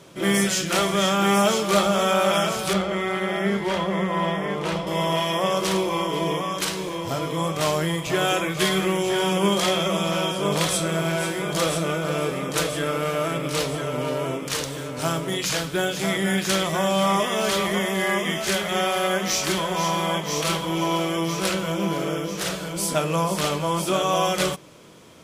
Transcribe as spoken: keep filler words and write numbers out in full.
میشنوم وقتی بارو هر گناهی کردی رو از حسین بر نگردم همیشه دقیقه هایی که اشیام رو بوده سلام اما دار